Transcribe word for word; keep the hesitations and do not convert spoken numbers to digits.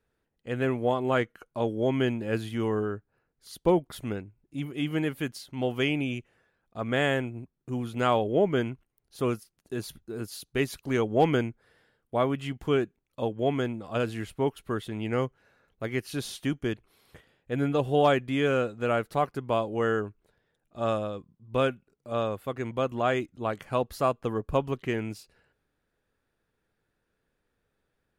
and then want like a woman as your spokesman, even even if it's Mulvaney, a man who's now a woman, so it's it's it's basically a woman. Why would you put a woman as your spokesperson? You know, like it's just stupid. And then the whole idea that I've talked about, where uh, Bud, uh, fucking Bud Light, like helps out the Republicans.